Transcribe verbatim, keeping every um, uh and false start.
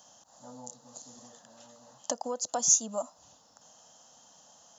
так вот спасибо